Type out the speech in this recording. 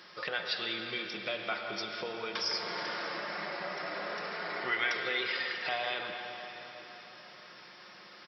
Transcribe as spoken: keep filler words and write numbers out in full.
I can actually move the bed backwards and forwards remotely. Um,